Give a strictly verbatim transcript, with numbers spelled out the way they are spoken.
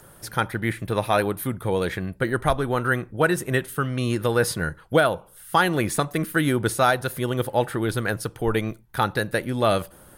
his contribution to the Hollywood Food Coalition, but you're probably wondering, what is in it for me, the listener? Well, finally, something for you besides a feeling of altruism and supporting content that you love.